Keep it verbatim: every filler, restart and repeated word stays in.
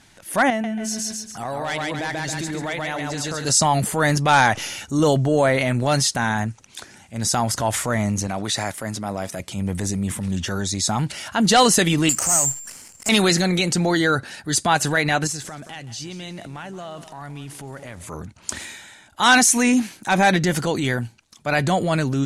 Friends. All right, All right we're back, back in the studio right, right now. We just heard the song Friends by Lil Boy and Weinstein. And the song was called Friends. And I wish I had friends in my life that came to visit me from New Jersey. So I'm, I'm jealous of you, Elite Crow. Anyways, going to get into more of your responses right now. This is from at Jimin, My Love Army Forever. Honestly, I've had a difficult year, but I don't want to lose